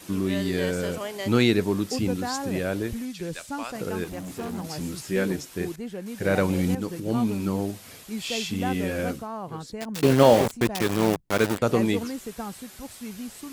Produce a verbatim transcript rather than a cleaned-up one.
Lui, eh, noi rivoluzioni industriali, la rivoluzione industriale este crearea unui om nou și uh, nou, pe ce nu, a rezultatul unui